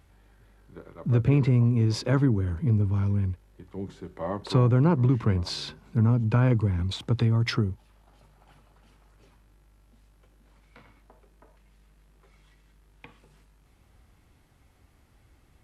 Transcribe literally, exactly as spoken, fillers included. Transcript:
The painting is everywhere in the violin. So they're not blueprints, they're not diagrams, but they are true.